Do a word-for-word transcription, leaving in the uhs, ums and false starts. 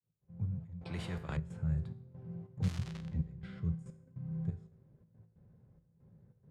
unendliche Weisheit und in den Schutz